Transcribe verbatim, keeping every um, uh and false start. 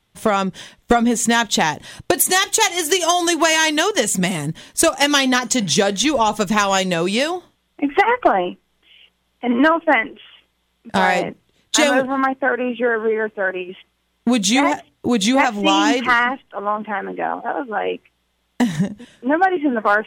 from from his Snapchat. But Snapchat is the only way I know this man. So am I not to judge you off of how I know you? Exactly. And no offense. All right. Jim, I'm over my thirties, you're over your thirties. Would you that, would you have lied? That passed a long time ago. That was like, nobody's in the bar